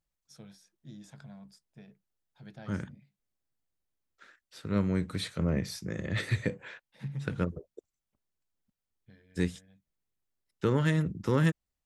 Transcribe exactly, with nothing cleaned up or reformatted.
そうです。いい魚を釣って食べたいではい。すね。それはもう行くしかないですね。魚、へぜひ。え。どの辺、どの辺